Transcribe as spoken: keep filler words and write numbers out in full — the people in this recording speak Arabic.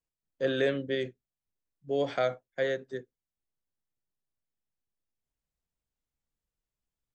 الليمبي، بوحة، الحاجات دي.